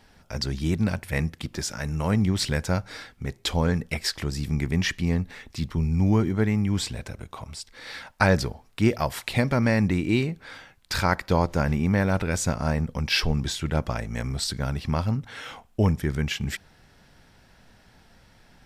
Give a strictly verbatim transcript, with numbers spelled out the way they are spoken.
Also jeden Advent gibt es einen neuen Newsletter mit tollen exklusiven Gewinnspielen, die du nur über den Newsletter bekommst. Also geh auf camperman punkt de, trag dort deine E-Mail-Adresse ein und schon bist du dabei. Mehr musst du gar nicht machen und wir wünschen